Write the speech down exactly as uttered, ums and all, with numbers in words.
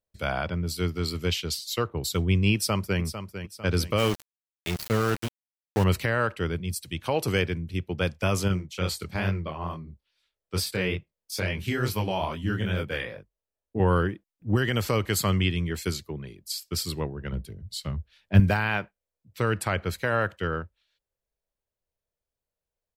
bad, and there's there's a vicious circle. So we need something, something, something that is both a third form of character that needs to be cultivated in people that doesn't just depend on the state saying, here's the law, you're going to obey it, or we're going to focus on meeting your physical needs. This is what we're going to do. So, and that third type of character